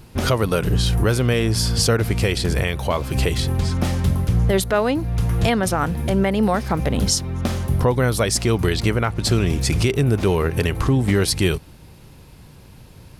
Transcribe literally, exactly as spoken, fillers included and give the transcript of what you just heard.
Cover letters, resumes, certifications, and qualifications. There's Boeing, Amazon, and many more companies. Programs like SkillBridge give an opportunity to get in the door and improve your skill.